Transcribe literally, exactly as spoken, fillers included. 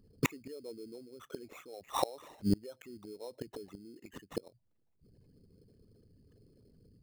figure dans de nombreuses collections en France, divers pays d'Europe, États-Unis, et cetera.